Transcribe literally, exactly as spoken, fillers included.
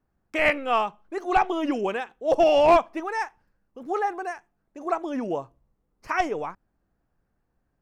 เก่งเหรอนี่กูรับมืออยู่เนี่ยโอ้โหจริงปะเนี่ยมึงพูดเล่นปะเนี่ยนี่กูรับมืออยู่เหรอใช่เหรอวะ